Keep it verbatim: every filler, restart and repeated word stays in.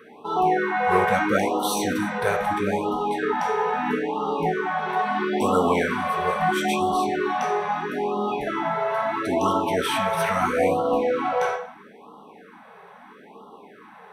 motorbikes seated dappled unaware of what was chasing. The wind just through